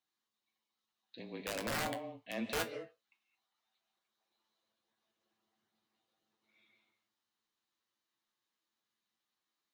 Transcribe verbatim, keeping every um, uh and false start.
I think we got them all. Enter.